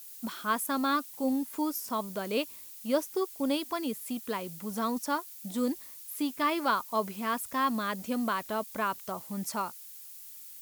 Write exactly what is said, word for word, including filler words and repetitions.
भाषामा, कुङ फू शब्दले यस्तो कुनै पनि सिपलाई बुझाउँछ जुन सिकाइ वा अभ्यासका माध्यमबाट प्राप्त हुन्छ।